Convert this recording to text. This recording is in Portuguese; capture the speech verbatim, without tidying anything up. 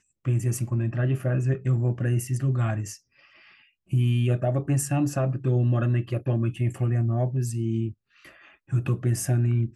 Pensei assim, quando eu entrar de férias, eu eu vou para esses lugares. E eu tava pensando, sabe, eu tô morando aqui atualmente em Florianópolis e eu tô pensando em